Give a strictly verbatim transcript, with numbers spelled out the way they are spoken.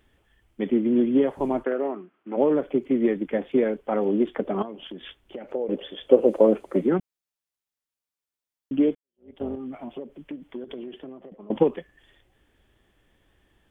με τη δημιουργία χωματερών, με όλη αυτή τη διαδικασία παραγωγής, κατανάλωσης και απόρριψης τόσο από του παιδιών, την ποιότητα ζωής των ανθρώπων. Οπότε,